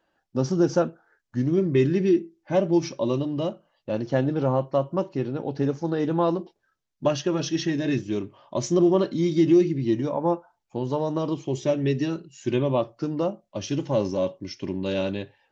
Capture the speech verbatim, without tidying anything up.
Nasıl desem, günümün belli bir her boş alanımda yani kendimi rahatlatmak yerine o telefonu elime alıp başka başka şeyler izliyorum. Aslında bu bana iyi geliyor gibi geliyor ama son zamanlarda sosyal medya süreme baktığımda aşırı fazla artmış durumda yani.